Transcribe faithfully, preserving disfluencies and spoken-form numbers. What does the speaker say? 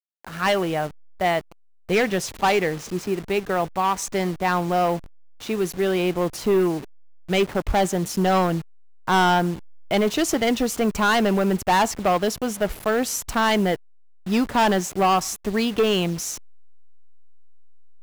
highly of, that they're just fighters. You see the big girl, Boston, down low. She was really able to make her presence known. Um, and it's just an interesting time in women's basketball. This was the first time that UConn has lost three games